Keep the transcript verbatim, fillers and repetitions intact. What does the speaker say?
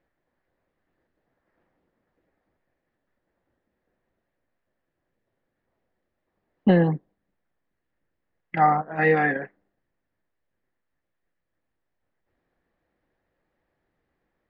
امم. اه، ايوه ايوه.